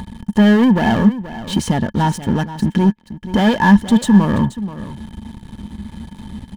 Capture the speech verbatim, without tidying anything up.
"Very well," she said at last reluctantly. "Day after tomorrow."